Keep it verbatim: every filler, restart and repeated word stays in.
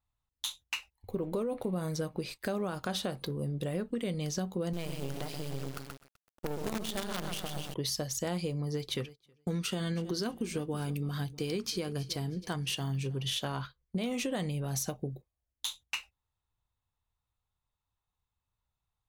Kuruga orw'okubanza kuhika orwakashatu emibiira y'obwire neeza kuba neehendahenduka. Kuruga omushana mushana kuhisa saaha emwe z'ekiro. Omushana niguza kujwa bwanyima hateera ekiyaga kya mita mushanju buri shaaha. N'enjura neebaasa kugwa.